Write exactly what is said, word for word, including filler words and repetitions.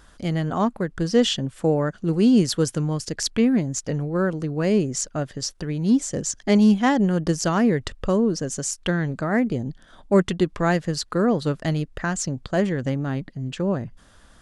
in an awkward position, for Louise was the most experienced in worldly ways of his three nieces, and he had no desire to pose as a stern guardian or to deprive his girls of any passing pleasure they might enjoy.